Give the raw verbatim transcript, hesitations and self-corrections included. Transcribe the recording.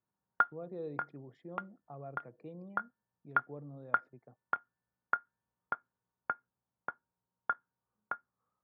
Su área de distribución abarca Kenia y el Cuerno de África.